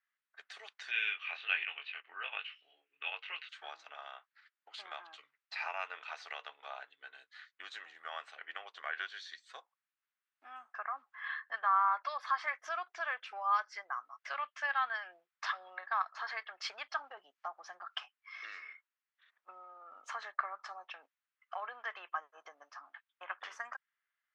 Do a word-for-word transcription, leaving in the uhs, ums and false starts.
그 트로트 가수나 이런 걸 잘 몰라가지고. 너가 트로트 좋아하잖아. 혹시 응, 막 응. 좀 잘하는 가수라던가 아니면은 요즘 유명한 사람 이런 것 좀 알려줄 수 있어? 응, 그럼. 근데 나도 사실 트로트를 좋아하진 않아. 트로트라는 장르가 사실 좀 진입장벽이 있다고 생각해. 음, 음, 사실 그렇잖아. 좀 어른들이 많이 듣는 장르. 이렇게 음, 생각.